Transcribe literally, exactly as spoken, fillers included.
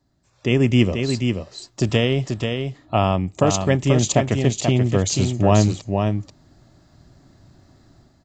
Daily Devos. Daily Devos. Today, today, um, First um, Corinthians chapter fifteen, verses one, one.